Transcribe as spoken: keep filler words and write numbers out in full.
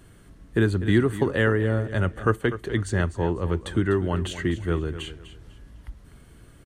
It is a beautiful area and a perfect example of a Tudor one-street village.